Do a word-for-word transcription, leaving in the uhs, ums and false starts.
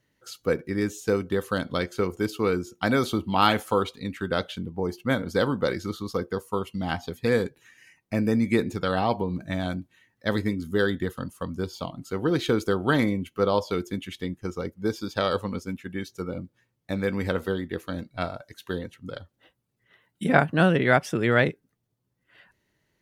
but it is so different. Like, so if this was, I know this was my first introduction to Boyz two Men. It was everybody's. This was like their first massive hit. And then you get into their album and everything's very different from this song. So it really shows their range, but also it's interesting because like this is how everyone was introduced to them. And then we had a very different uh, experience from there. Yeah, no, you're absolutely right.